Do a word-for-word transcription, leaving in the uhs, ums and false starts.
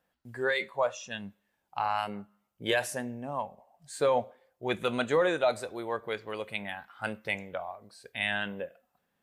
Great question. Um, yes and no. So with the majority of the dogs that we work with, we're looking at hunting dogs. And